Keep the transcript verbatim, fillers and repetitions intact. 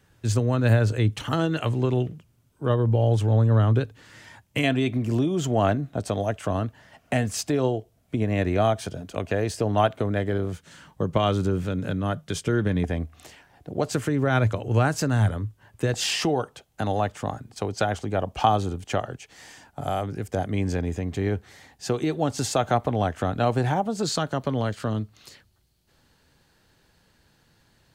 is the one that has a ton of little rubber balls rolling around it. And you can lose one, that's an electron, and still be an antioxidant, okay? Still not go negative or positive and, and not disturb anything. What's a free radical? Well, that's an atom that's short an electron. So it's actually got a positive charge, uh, if that means anything to you. So it wants to suck up an electron. Now, if it happens to suck up an electron